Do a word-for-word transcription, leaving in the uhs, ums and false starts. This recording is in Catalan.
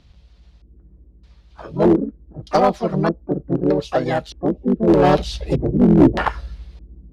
El món estava format per carreus tallats poc irregulars i de gran mida.